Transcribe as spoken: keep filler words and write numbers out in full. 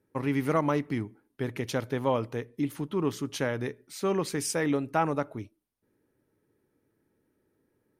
non rivivrò mai più, perché certe volte il futuro succede solo se sei lontano da qui.